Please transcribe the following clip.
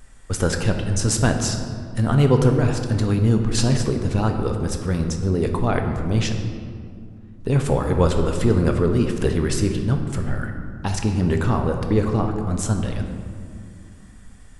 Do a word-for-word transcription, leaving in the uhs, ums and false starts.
was thus kept in suspense, and unable to rest until he knew precisely the value of Miss Vrain's newly acquired information. Therefore, it was with a feeling of relief that he received a note from her, asking him to call at three o'clock on Sunday.